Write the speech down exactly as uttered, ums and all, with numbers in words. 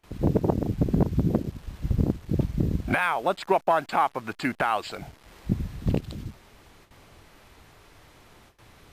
Now, let's go up on top of the two thousand.